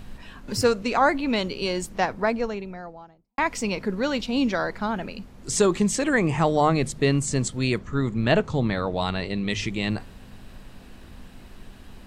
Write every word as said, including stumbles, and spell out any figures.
So the argument is that regulating marijuana and taxing it could really change our economy. So considering how long it's been since we approved medical marijuana in Michigan,